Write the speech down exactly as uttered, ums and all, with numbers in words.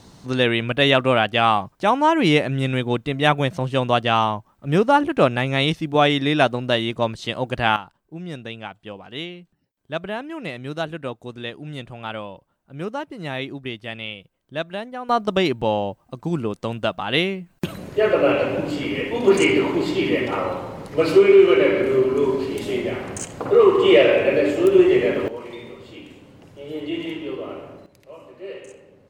သူလေရီမတက်ရောက်တော့တာကြောင့်ကျောင်းသားတွေရဲ့အမြင်တွေကိုတင်ပြခွင့်ဆုံးရှုံးသွားကြောင်းအမျိုးသားလွှတ်တော်နိုင်ငံရေးစီးပွားရေးလေးလာသုံးသပ်ရေးကော်မရှင်ဥက္ကဋ္ဌဦးမြင့်သိန်းကပြောပါတယ်လက်ပတန်းမြို့နယ်အမျိုးသားလွှတ်တော်ကိုယ်စားလှယ်ဦးမြင့်ထွန်းကတော့အမျိုးသားပညာရေးဥပဒေကျမ်းနဲ့လက်ပတန်းကျောင်းသားတပိတ်အပေါ်အခုလိုသုံးသပ်ပါတယ်ပြဿနာတစ်ခုရှိတယ်ဥပဒေတစ်ခုရှိတဲ့အခါမဆွေးနွေးရတဲ့ဘယ်လိုလုပ်ဖြေရှင်းကြသူတို့ကြည့်ရတယ်လည်းဆွေးနွေးနေတဲ့သဘောလေးတော့ရှိတယ်။ရင်ရင်ကြီးကြီးပြောတာနော်တကယ်